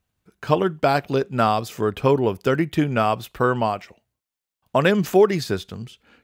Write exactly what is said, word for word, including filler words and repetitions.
colored backlit knobs for a total of thirty-two knobs per module. On M forty systems,